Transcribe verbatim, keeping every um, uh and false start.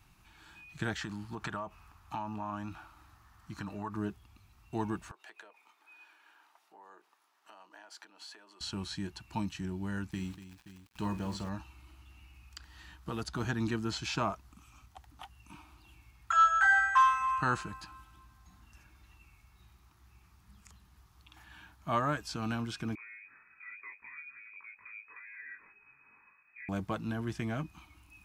You can actually look it up online. You can order it, order it for pickup, or um, asking a sales associate to point you to where the, the, the doorbells are. But let's go ahead and give this a shot. Perfect. Alright, so now I'm just going to I button everything up.